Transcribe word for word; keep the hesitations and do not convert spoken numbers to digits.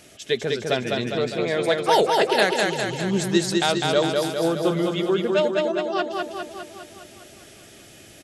because it sounded interesting. And I was like, oh, I can actually use this as notes for the movie we're developing.